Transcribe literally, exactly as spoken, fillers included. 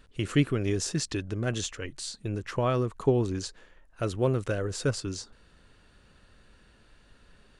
He frequently assisted the magistrates in the trial of causes as one of their assessors.